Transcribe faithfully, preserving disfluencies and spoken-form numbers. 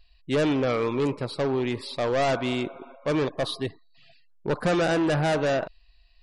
يمنع من تصور الصواب ومن قصده. وكما أن هذا